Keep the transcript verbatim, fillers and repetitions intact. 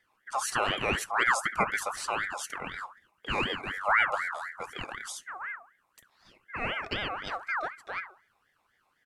The storyboard's what is the purpose of showing the story? You know, we are with theories.